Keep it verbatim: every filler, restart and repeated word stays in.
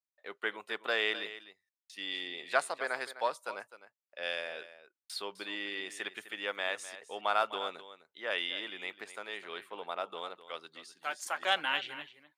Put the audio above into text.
eu perguntei pra ele se, já sabendo a resposta, né, é, sobre se ele preferia Messi ou Maradona. E aí ele nem pestanejou e falou Maradona por causa disso. Tá de sacanagem, né?